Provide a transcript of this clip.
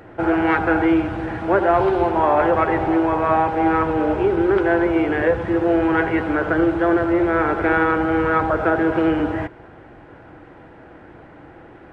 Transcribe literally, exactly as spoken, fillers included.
المعتدين وذروا ظاهر الإثم وباطنه إن الذين يكسبون الإثم سيجزون بما كانوا يقترفون.